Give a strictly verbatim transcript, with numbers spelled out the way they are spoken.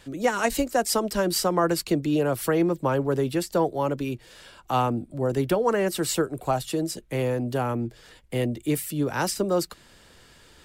Yeah, I think that sometimes some artists can be in a frame of mind where they just don't want to be, um, where they don't want to answer certain questions. And um, and if you ask them those